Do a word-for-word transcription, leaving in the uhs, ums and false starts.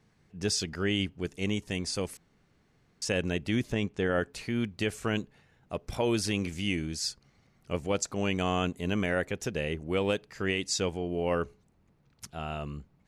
disagree with anything so said, and I do think there are two different opposing views of what's going on in America today. Will it create civil war? Um,